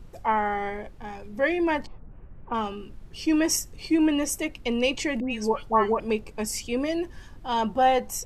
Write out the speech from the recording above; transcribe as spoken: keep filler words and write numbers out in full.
are uh, very much um, humus, humanistic in nature. These are what make us human. Uh, but